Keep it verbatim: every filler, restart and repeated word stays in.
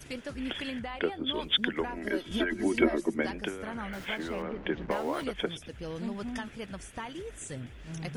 dass es uns gelungen ist, sehr gute Argumente für den Bau einer Festung.